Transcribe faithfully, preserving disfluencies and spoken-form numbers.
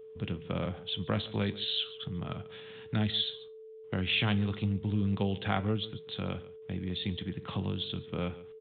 a bit of uh, some breastplates, some uh, nice, very shiny-looking blue and gold tabards that uh, maybe seem to be the colors of uh,